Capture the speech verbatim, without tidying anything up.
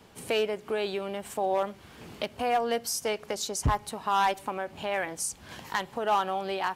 faded gray uniform, a pale lipstick that she's had to hide from her parents and put on only after